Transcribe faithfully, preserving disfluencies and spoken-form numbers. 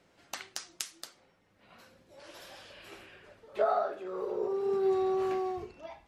Jojo.